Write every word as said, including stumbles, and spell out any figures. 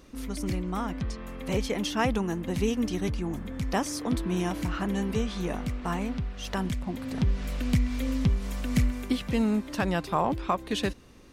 Beeinflussen den Markt? Welche Entscheidungen bewegen die Region? Das und mehr verhandeln wir hier bei Standpunkte. Ich bin Tanja Traub, Hauptgeschäftsführerin